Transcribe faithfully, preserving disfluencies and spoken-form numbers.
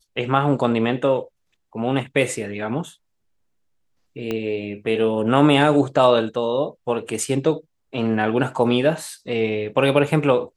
Es más un condimento como una especia, digamos, eh, pero no me ha gustado del todo porque siento en algunas comidas, eh, porque por ejemplo,